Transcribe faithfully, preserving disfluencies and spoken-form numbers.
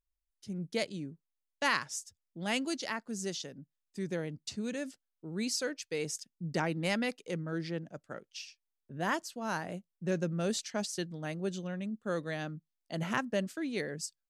can get you fast language acquisition through their intuitive, research-based, dynamic immersion approach. That's why they're the most trusted language learning program and have been for years